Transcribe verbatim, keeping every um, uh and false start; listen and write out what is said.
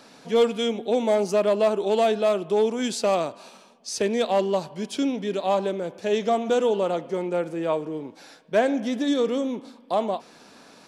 Gördüğüm o manzaralar, olaylar doğruysa seni Allah bütün bir aleme peygamber olarak gönderdi yavrum. Ben gidiyorum ama